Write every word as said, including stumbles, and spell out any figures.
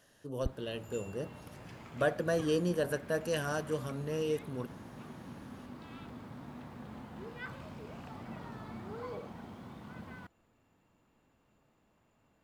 बहुत प्लेनेट पे होंगे। बट मैं ये नहीं कर सकता कि हाँ जो हमने एक मूर्ति।